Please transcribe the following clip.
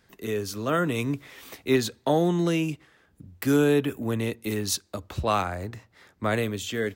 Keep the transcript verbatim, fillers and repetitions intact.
is learning is only good when it is applied. My name is Jared